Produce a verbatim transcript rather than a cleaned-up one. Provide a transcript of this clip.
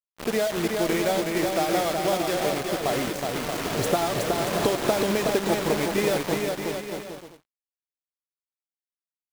licorera que está a la vanguardia en este país. Está, está totalmente comprometida con